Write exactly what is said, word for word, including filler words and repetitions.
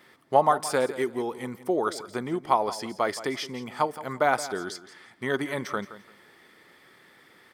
Walmart said it will enforce the new policy by stationing health ambassadors near the entrance